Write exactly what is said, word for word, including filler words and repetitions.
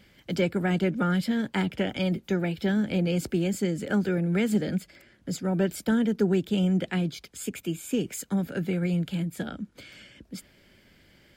A decorated writer, actor and director in SBS's Elder-in-Residence, Miss Roberts died at the weekend aged sixty-six of ovarian cancer.